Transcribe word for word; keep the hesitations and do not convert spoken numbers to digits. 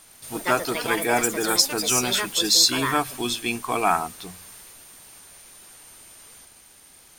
Votato tre gare della stagione successiva, fu svincolato.